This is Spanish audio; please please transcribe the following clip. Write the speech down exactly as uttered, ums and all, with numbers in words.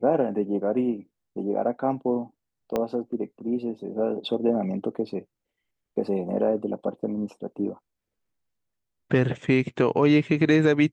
claro, de llegar y de llegar a campo, todas esas directrices, esa- ese ordenamiento que se, que se genera desde la parte administrativa. Perfecto. Oye, ¿qué crees, David?